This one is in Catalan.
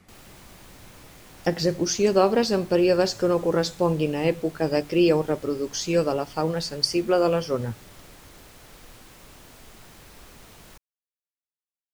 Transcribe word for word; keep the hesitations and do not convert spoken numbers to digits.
Execució d'obres en períodes que no corresponguin a època de cria o reproducció de la fauna sensible de la zona.